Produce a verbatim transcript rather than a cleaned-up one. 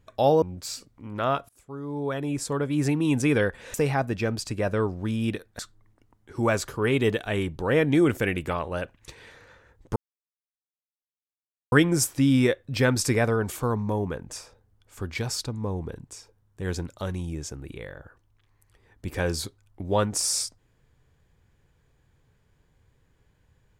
all not through any sort of easy means either. They have the gems together. Reed, who has created a brand new Infinity Gauntlet, brings the gems together, and for a moment, for just a moment, there's an unease in the air. Because once